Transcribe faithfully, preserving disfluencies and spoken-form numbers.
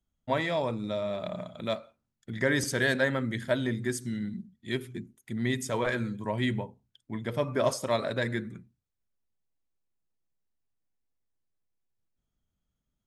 ميه ولا لا؟ الجري السريع دايما بيخلي الجسم يفقد كمية سوائل رهيبة، والجفاف بيأثر على الأداء جدا.